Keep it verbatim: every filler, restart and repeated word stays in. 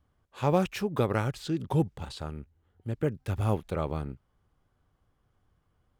ہوا چُھ گھبراہٹ سۭتۍ گوٚب باسان ، مے٘ پیٹھ دباو تراوان ۔